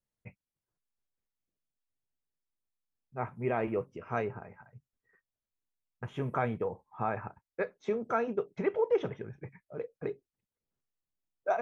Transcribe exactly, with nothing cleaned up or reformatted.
ね。あ、未来予知。はいはいはい。あ、瞬間移動。はいはい。え、瞬間移動、テレポーテーションでしょですね。あれあれ